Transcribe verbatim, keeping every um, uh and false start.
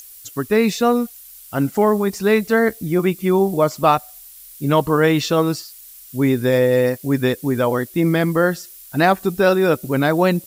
transportation, and four weeks later, U B Q was back in operations with uh, with the, with our team members. And I have to tell you that when I went